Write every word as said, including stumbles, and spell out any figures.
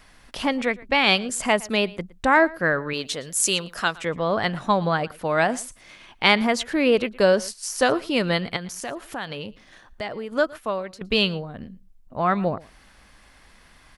Kendrick Banks has made the darker regions seem comfortable and home-like for us, and has created ghosts so human and so funny that we look forward to being one, or more.